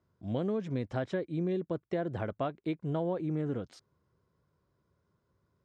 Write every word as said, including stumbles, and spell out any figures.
Manoj मेथाच्या email पत्त्यार धाडपाक एक नवो ईमेल रच